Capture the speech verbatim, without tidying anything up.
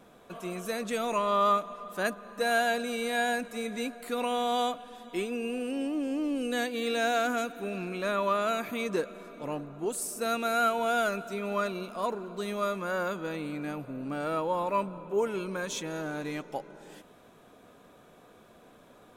زجرا فالتاليات ذكرا إن إلهكم لواحد رب السماوات والأرض وما بينهما ورب المشارق